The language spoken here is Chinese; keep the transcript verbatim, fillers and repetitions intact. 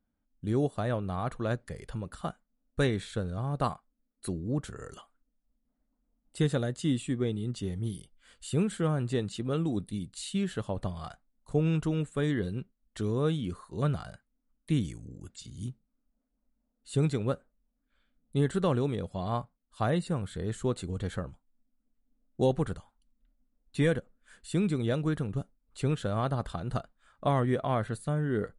刘海要拿出来给他们看，被沈阿大阻止了。接下来继续为您解密刑事案件奇闻录第七十号档案，空中飞人折翼河南第五集。刑警问：你知道刘敏华还向谁说起过这事儿吗？我不知道。接着刑警言归正传，请沈阿大谈谈二月二十三日